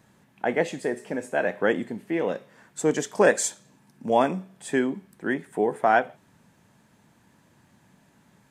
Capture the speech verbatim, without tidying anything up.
I guess you'd say it's kinesthetic, right? You can feel it. So it just clicks. One, two, three, four, five.